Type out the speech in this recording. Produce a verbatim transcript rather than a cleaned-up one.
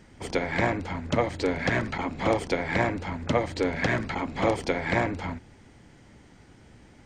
Puff the hand pump, puff the hand pump, puff the hand pump, puff the hand pump, puff the hand pump.